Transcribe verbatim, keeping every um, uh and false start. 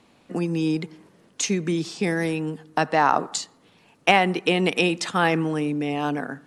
we need to be hearing about, and in a timely manner.